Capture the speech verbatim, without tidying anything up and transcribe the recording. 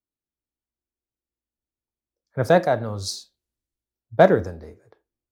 And if that God knows better than David,